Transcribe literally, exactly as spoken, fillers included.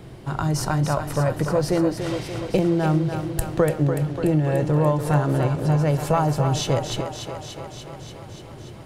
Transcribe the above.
I signed up for it because in in um, Britain, you know, the royal family, as I say, flies on shit.